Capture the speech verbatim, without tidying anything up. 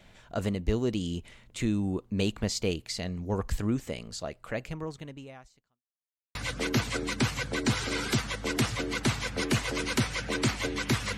of an ability to make mistakes and work through things. Like Craig Kimbrell's going to be asked to come.